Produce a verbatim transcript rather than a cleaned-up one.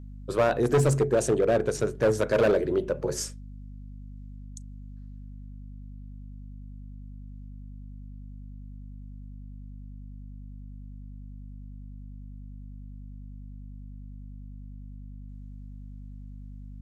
pues va, es de esas que te hacen llorar, te, te hacen sacar la lagrimita, pues.